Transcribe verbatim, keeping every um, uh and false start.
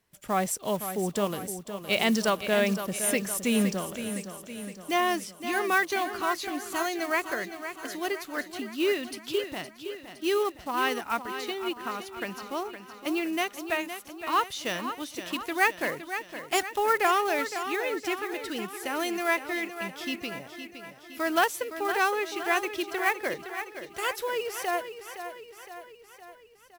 price of four dollars. It ended up going for sixteen dollars. Naz, your marginal cost from selling the record is what it's worth to you to keep it. You apply the opportunity cost principle, and your next best option was to keep the record. At four dollars, you're indifferent between selling the record and keeping it. For less than four dollars, you'd rather keep the record. That's why you set...